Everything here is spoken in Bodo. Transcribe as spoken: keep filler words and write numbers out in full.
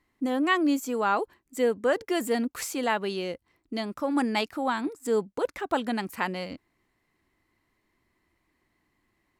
नों आंनि जिउआव जोबोद गोजोन खुसि लाबोयो। नोंखौ मोन्नायखौ आं जोबोद खाफालगोनां सानो।